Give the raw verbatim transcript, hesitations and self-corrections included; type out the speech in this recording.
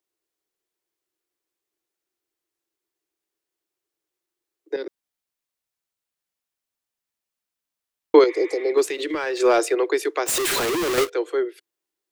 Pô, eu eu também gostei demais de lá, assim, eu não conheci o Pacífico ainda, né, então foi